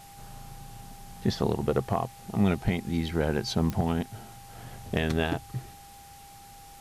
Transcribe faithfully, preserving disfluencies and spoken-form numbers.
Just a little bit of pop. I'm going to paint these red at some point, and that